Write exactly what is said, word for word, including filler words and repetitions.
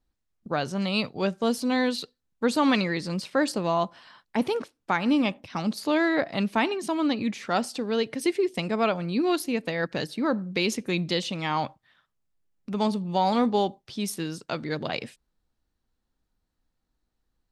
resonate with listeners for so many reasons. First of all, I think finding a counselor and finding someone that you trust to really, because if you think about it, when you go see a therapist, you are basically dishing out the most vulnerable pieces of your life.